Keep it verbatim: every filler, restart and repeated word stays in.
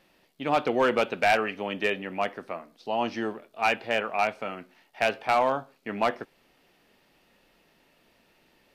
You don't have to worry about the batteries going dead in your microphone. As long as your iPad or iPhone has power, your microphone